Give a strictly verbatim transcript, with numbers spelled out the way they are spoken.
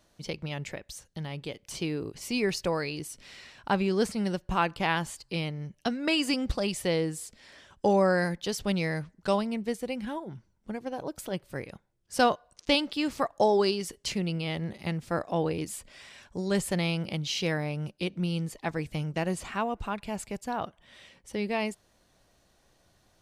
You take me on trips and I get to see your stories of you listening to the podcast in amazing places or just when you're going and visiting home, whatever that looks like for you. So thank you for always tuning in and for always listening and sharing. It means everything. That is how a podcast gets out. So you guys,